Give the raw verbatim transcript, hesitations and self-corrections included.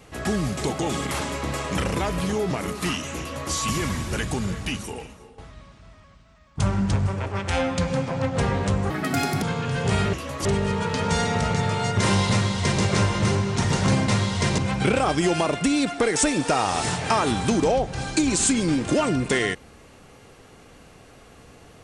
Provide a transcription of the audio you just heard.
punto com. Radio Martí, siempre contigo. Radio Martí presenta Al Duro y Sin Guante.